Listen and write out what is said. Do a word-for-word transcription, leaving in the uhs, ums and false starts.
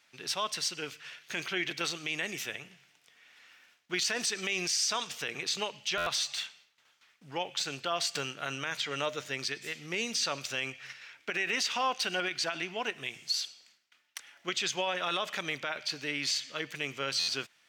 It's hard to sort of conclude it doesn't mean anything. We sense it means something. It's not just rocks and dust and, and matter and other things. It, it means something, but it is hard to know exactly what it means, which is why I love coming back to these opening verses of